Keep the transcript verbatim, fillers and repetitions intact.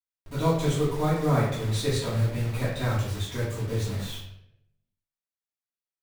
The doctors were quite right to insist on her being kept out of this dreadful business.